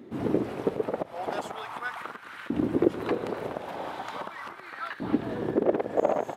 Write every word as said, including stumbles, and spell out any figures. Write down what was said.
Hold this really quick.